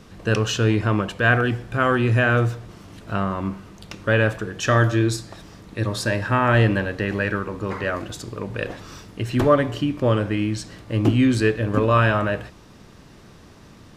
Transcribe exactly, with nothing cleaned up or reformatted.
That'll show you how much battery power you have. Um, right after it charges, it'll say high, and then a day later it'll go down just a little bit. If you want to keep one of these and use it and rely on it